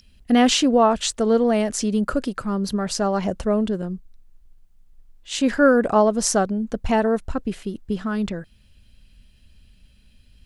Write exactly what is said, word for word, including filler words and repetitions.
and as she watched the little ants eating cookie crumbs Marcella had thrown to them, she heard all of a sudden the patter of puppy feet behind her.